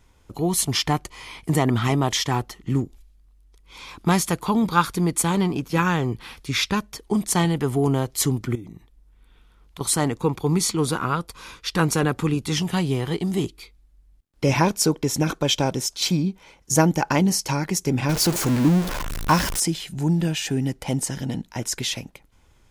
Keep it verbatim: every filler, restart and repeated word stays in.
großen Stadt in seinem Heimatstaat Lu. Meister Kong brachte mit seinen Idealen die Stadt und seine Bewohner zum Blühen. Doch seine kompromisslose Art stand seiner politischen Karriere im Weg. Der Herzog des Nachbarstaates Qi sandte eines Tages dem Herzog von Lu achtzig wunderschöne Tänzerinnen als Geschenk.